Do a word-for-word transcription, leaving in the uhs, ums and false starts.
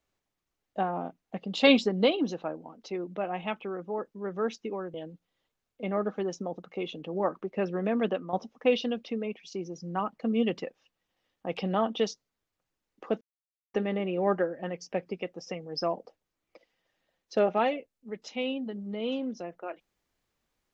uh, I can change the names if I want to, but I have to revor- reverse the order in in order for this multiplication to work. Because remember that multiplication of two matrices is not commutative. I cannot just put them in any order and expect to get the same result. So if I retain the names I've got